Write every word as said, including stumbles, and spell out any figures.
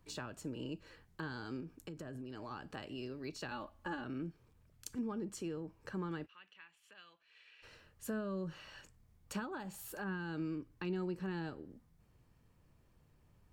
out to me. Um, it does mean a lot that you reached out um, and wanted to come on my podcast. So, so tell us, um, I know we kind of